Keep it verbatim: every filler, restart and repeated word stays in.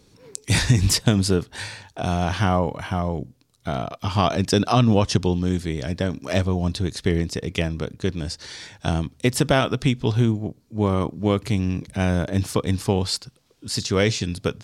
in terms of uh, how how uh, hard, it's an unwatchable movie. I don't ever want to experience it again. But goodness, um, it's about the people who were working uh, in enforced situations, but